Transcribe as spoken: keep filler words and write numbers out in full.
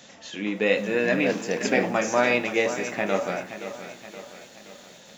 it's really bad. I mean, at the back of my mind, I guess it's kind of a